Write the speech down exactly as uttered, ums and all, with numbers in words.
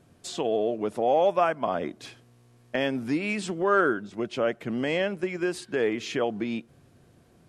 soul with all thy might, and these words which I command thee this day shall be